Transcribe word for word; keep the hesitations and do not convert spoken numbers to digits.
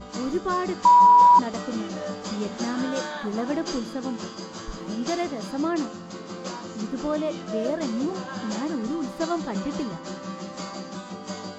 ഒരുപാട് നടക്കുന്ന വിയറ്റ്നാമിലെ വിളവെടുപ്പ് ഉത്സവം ഭയങ്കര രസമാണ്. ഇതുപോലെ വേറെങ്ങും ഞാൻ ഒരു ഉത്സവം കണ്ടിട്ടില്ല.